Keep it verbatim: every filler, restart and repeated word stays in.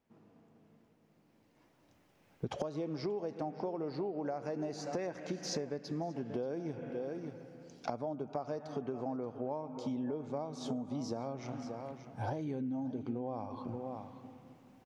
Le troisième jour est encore le jour où la reine Esther quitte ses vêtements de deuil, deuil avant de paraître devant le roi qui leva son visage rayonnant de gloire.